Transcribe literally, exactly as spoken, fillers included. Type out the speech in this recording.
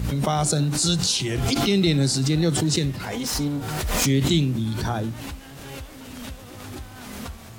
发生之前一点点的时间，就出现台新决定离开。